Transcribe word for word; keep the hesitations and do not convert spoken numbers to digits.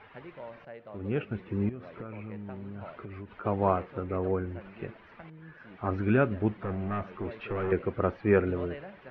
Внешность у нее, скажем, мягко жутковата довольно-таки, а взгляд будто насквозь человека просверливает.